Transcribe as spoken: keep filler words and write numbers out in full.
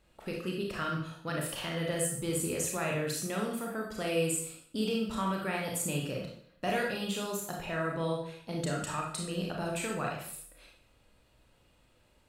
quickly become one of Canada's busiest writers, known for her plays Eating Pomegranates Naked, Better Angels, A Parable, and Don't Talk to Me About Your Wife.